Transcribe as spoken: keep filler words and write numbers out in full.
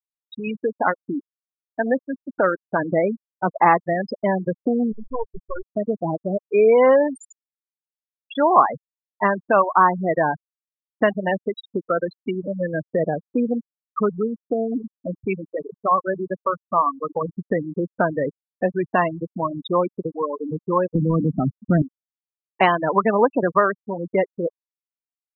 Jesus our peace. And this is the third Sunday of Advent, and the theme of the first Sunday of Advent is joy. And so I had uh, sent a message to Brother Stephen, and I said, uh, Stephen, could we sing? And Stephen said, it's already the first song we're going to sing this Sunday, as we sang this morning, Joy to the World, and the joy of the Lord is our strength. And uh, we're going to look at a verse when we get to it